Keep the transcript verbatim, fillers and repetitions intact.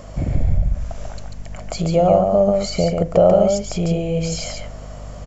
дьявол всегда здесь